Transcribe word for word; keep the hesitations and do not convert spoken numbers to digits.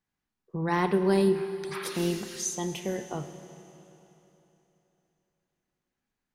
Radway became a center of